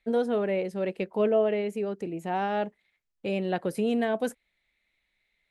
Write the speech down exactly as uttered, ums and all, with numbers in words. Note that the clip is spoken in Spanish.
sobre, sobre qué colores iba a utilizar en la cocina, pues